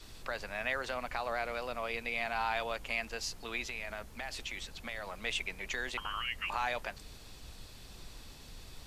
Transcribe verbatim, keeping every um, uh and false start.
Present in Arizona, Colorado, Illinois, Indiana, Iowa, Kansas, Louisiana, Massachusetts, Maryland, Michigan, New Jersey, Ohio, Pennsylvania.